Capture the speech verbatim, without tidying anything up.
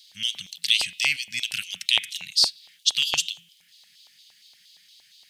μάτων που τρέχει ο Ντέιβιντ είναι πραγματικά εκτενής. Στόχος του: